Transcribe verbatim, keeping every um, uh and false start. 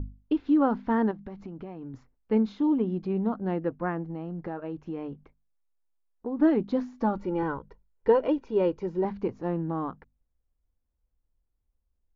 If you are a fan of betting games, then surely you do not know the brand name Go eighty-eight. Although just starting out, Go eighty-eight has left its own mark.